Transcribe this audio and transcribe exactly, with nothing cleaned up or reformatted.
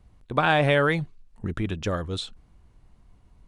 "Goodbye, Harry," repeated Jarvis.